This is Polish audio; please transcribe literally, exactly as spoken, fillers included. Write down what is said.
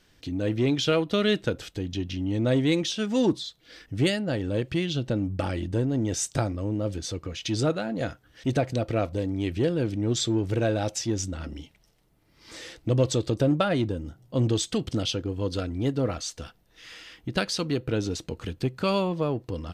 Taki największy autorytet w tej dziedzinie, największy wódz, wie najlepiej, że ten Biden nie stanął na wysokości zadania i tak naprawdę niewiele wniósł w relacje z nami. No bo co to ten Biden? On do stóp naszego wodza nie dorasta. I tak sobie prezes pokrytykował, ponad